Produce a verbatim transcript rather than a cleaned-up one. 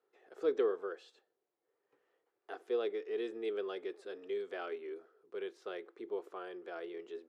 I feel like they're reversed. I feel like it isn't even like it's a new value, but it's like people find value in just